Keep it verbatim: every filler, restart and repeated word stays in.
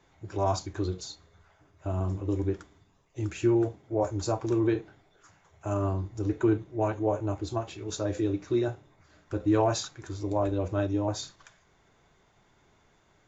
glass, because it's um, a little bit impure, whitens up a little bit. Um, the liquid won't whiten up as much, it will stay fairly clear, but the ice, because of the way that I've made the ice,